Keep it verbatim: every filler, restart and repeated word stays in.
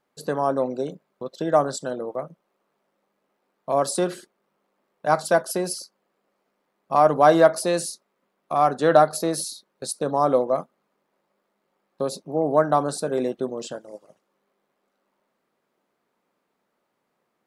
इस्तेमाल होंगे वो थ्री डायमेंशनल होगा और सिर्फ एक्स एक्सिस और वाई एक्सिस और जेड एक्सिस इस्तेमाल होगा तो वो वन डायमेंशनल रिलेटिव मोशन होगा।